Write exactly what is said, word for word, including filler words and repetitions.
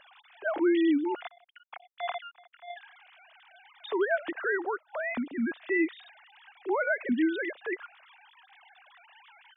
So we have to create a work plan. In this case, what I can do is I can say